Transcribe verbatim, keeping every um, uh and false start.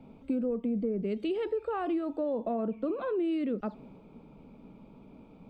की रोटी दे देती है भिखारियों को और तुम अमीर